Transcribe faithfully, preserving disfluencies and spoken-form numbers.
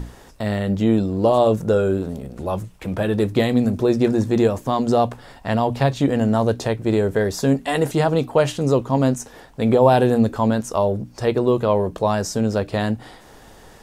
and you love those, you love competitive gaming, then please give this video a thumbs up, and I'll catch you in another tech video very soon. And if you have any questions or comments, then go at it in the comments. I'll take a look, I'll reply as soon as I can.